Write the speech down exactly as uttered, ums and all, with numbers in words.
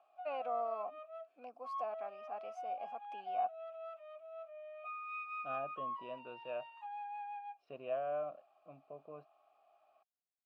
pero me gusta realizar ese, esa actividad. Ah, te entiendo, o sea, sería un poco